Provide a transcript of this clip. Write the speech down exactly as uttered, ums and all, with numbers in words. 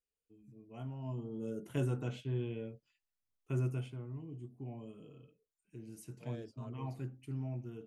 vraiment euh, très attaché, euh, très attaché à l'eau. Du coup, euh, et cette Ouais, l'un à transition-là, en l'autre. fait, tout le monde,